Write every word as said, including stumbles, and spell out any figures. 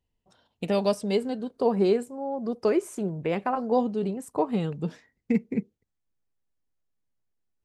Então eu gosto mesmo é do torresmo do toicinho, bem aquela gordurinha escorrendo.